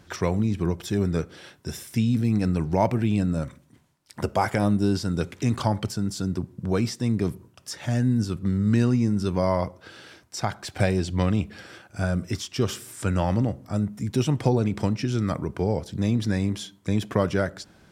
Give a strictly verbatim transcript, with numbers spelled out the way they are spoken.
cronies were up to, and the, the thieving and the robbery and the the backhanders and the incompetence and the wasting of tens of millions of our taxpayers' money. Um, it's just phenomenal. And he doesn't pull any punches in that report. He names names, names projects.